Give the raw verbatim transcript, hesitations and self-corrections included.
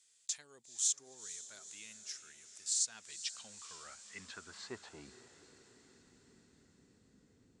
terrible story about the entry of this savage conqueror into the city.